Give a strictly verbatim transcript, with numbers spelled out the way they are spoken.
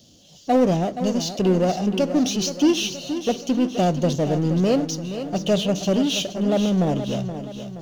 Haurà de descriure en què consistix l'activitat d'esdeveniments a què es referix amb la memòria.